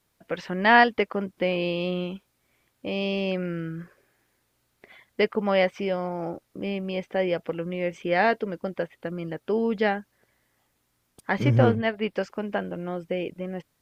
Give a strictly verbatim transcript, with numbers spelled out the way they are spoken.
personal, te conté em, de cómo había sido mi, mi estadía por la universidad, tú me contaste también la tuya, así todos Ujú. nerditos contándonos de, de nuestra